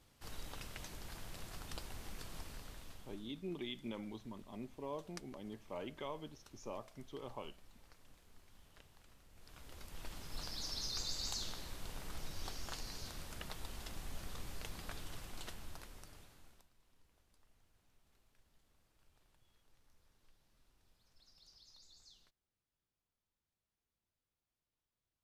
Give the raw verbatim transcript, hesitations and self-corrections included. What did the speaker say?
Bei jedem Redner muss man anfragen, um eine Freigabe des Gesagten zu erhalten.